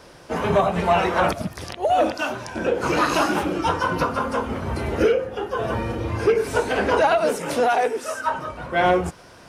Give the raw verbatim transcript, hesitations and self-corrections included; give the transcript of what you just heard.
Baka di mali ka. That was close. Rounds.